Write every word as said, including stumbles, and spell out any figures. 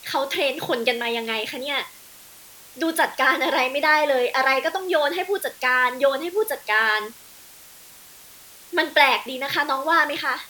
เขาเทรนคนกันมายังไงคะเนี่ยดูจัดการอะไรไม่ได้เลยอะไรก็ต้องโยนให้ผู้จัดการโยนให้ผู้จัดการมันแปลกดีนะคะน้องว่าไหมคะ